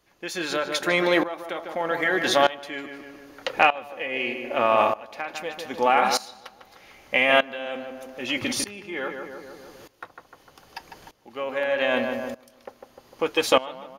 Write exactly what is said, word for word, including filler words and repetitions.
This is an extremely roughed up corner here, designed to have a uh, attachment to the glass. And um, as you can see here, we'll go ahead and put this on.